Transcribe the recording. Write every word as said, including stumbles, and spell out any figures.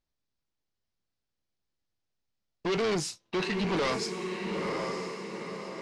¿Tú eres, tú a qué equipo le vas?